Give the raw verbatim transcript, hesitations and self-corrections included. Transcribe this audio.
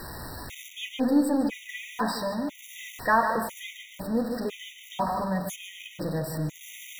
In diesem Jahrchen gab es Mitglieder auch kommerzielle Interessen.